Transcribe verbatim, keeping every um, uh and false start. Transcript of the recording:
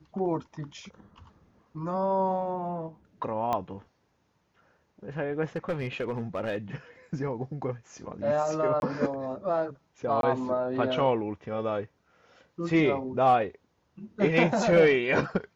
Kurtic. No. Croato. Mi sa che questa qua finisce con un pareggio. Siamo comunque messi E malissimo. allora andiamo. Eh, Siamo messi... mamma mia. Facciamo l'ultima, dai. Sì, L'ultima ultima. dai. Inizio io.